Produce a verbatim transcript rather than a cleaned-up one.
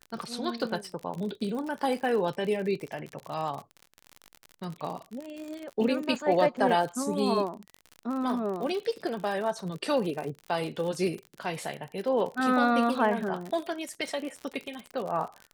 なんかうその人たちん。とか、ほんといろんな大会を渡り歩いてたりとか、なんか、ええ、いオリンピックろんな再終わったら会って次、うん。まあ、うん。オリンピックの場合はその競技がいっぱい同時開催だけど、基本的ああ、になんか、はいはい。ほんとにスペシャリスト的な人は